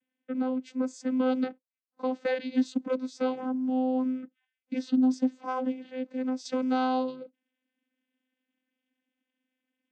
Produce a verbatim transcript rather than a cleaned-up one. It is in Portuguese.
na última semana. Confere isso, produção Ramon. Isso não se fala em rede nacional.